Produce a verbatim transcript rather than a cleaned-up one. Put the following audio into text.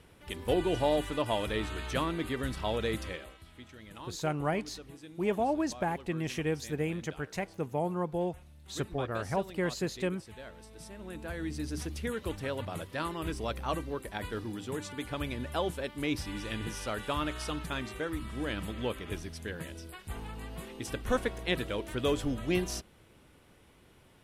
In Vogel Hall for the holidays with John McGivern's Holiday Tales. Featuring an the Sun writes, "We have always backed initiatives that aim to protect the vulnerable, support our healthcare system." The Santaland Diaries is a satirical tale about a down-on-his-luck, out-of-work actor who resorts to becoming an elf at Macy's and his sardonic, sometimes very grim look at his experience. It's the perfect antidote for those who wince